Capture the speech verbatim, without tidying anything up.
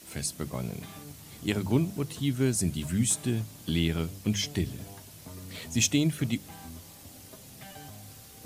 fest begonnen. Ihre Grundmotive sind die Wüste, Leere und Stille. Sie stehen für die